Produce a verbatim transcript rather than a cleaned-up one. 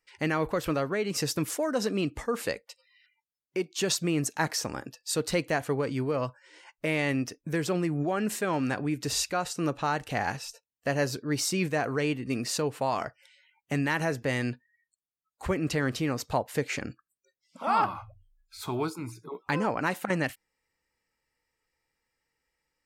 And now, of course, with our rating system, four doesn't mean perfect. It just means excellent. So take that for what you will. And there's only one film that we've discussed on the podcast that has received that rating so far. And that has been Quentin Tarantino's Pulp Fiction. Ah, so it wasn't... I know, and I find that...